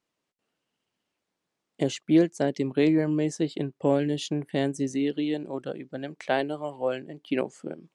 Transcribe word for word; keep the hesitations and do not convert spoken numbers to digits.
Er spielt seitdem regelmäßig in polnischen Fernsehserien oder übernimmt kleinere Rollen in Kinofilmen.